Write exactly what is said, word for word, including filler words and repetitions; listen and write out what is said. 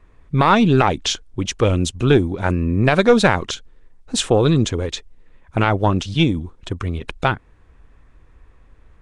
My light, which burns blue and never goes out, has fallen into it, and I want you to bring it back.